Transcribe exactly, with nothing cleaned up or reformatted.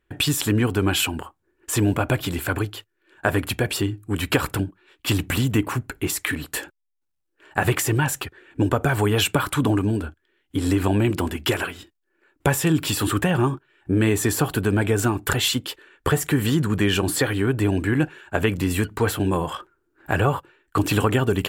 Pisse les murs de ma chambre. C'est mon papa qui les fabrique, avec du papier ou du carton, qu'il plie, découpe et sculpte. Avec ses masques, mon papa voyage partout dans le monde. Il les vend même dans des galeries. Pas celles qui sont sous terre, hein, mais ces sortes de magasins très chics, presque vides où des gens sérieux déambulent avec des yeux de poisson mort. Alors, quand il regarde les